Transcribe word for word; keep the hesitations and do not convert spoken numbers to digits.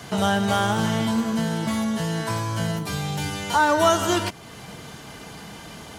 My mind, I was a